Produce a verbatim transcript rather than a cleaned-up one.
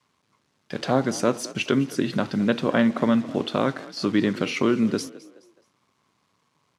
Der Tagessatz bestimmt sich nach dem Nettoeinkommen pro Tag sowie dem Verschulden des